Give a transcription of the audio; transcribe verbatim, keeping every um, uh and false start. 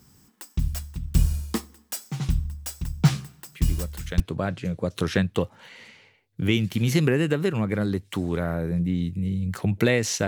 Più di quattrocento pagine, quattrocentoventi, mi sembra, ed è davvero una gran lettura, di, di complessa,